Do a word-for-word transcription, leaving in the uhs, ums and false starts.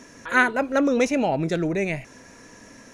อ่ะแล้วแล้วมึงไม่ใช่หมอมึงจะรู้ได้ไง